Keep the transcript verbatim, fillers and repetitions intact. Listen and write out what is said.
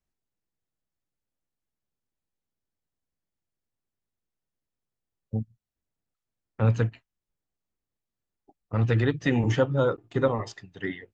انا تج... انا تجربتي مشابهه كده مع اسكندريه.